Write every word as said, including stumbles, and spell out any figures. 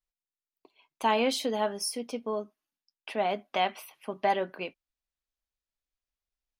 Tires should have a suitable tread depth for better grip.